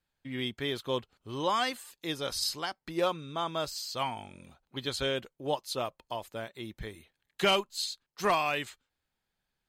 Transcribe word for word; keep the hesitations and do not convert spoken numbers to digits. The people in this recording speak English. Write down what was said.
E P is called Life is a Slap Your Mama Song. We just heard What's Up off that E P. Goats Drive